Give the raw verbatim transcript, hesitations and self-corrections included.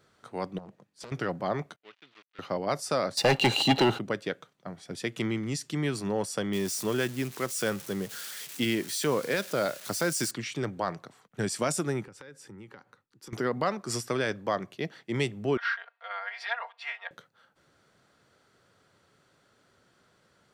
в одном. Центробанк хочет застраховаться от всяких хитрых ипотек. Там, со всякими низкими взносами, с ноль целых одна десятая процентными. И все это касается исключительно банков. То есть вас это не касается никак. Центробанк заставляет банки иметь больше э, резервов денег